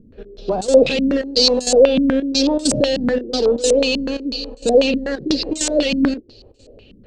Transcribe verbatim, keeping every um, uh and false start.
وأوحينا إلى أم موسى أن أرضعيه فإذا خفت عليه